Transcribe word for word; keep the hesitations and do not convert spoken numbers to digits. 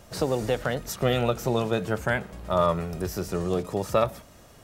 Looks a little different. Screen looks a little bit different. Um, this is the really cool stuff.